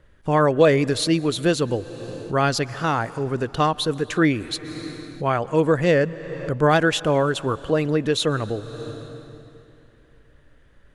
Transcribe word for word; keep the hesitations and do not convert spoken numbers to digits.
Far away, the sea was visible, rising high over the tops of the trees, while overhead, the brighter stars were plainly discernible.